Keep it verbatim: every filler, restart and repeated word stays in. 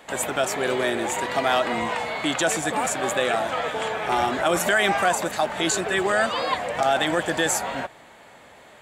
That's the best way to win, is to come out and be just as aggressive as they are. Um, I was very impressed with how patient they were. Uh, they worked the disc